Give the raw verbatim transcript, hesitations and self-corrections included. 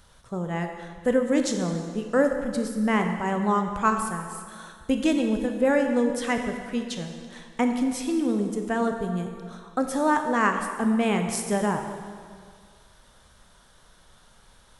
Clodagh, that originally the earth produced men by a long process, beginning with a very low type of creature and continually developing it until at last a man stood up.